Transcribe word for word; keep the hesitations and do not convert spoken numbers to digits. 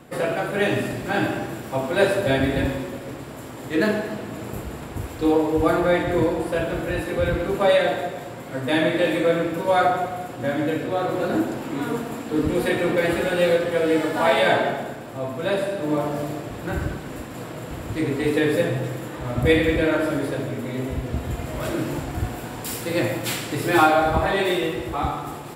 circumference kan plus diameter है ना, तो one by two circumference की वैल्यू two pi r और diameter की value two r, diameter two r होता ना, तो two से two कैंसिल हो जाएगा, क्या हो जाएगा pi r और प्लस two r ना, ठीक है, इस टाइप से पेरीमीटर आप सभी सर्किल के ठीक है। इसमें आगे ले लीजिए आप